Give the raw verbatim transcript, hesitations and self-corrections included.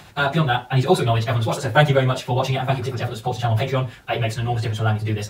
Uh, beyond that, I need to also acknowledge everyone who's watched. So thank you very much for watching it, and thank you particularly to everyone who supports the channel on Patreon. Uh, it makes an enormous difference to allow me to do this.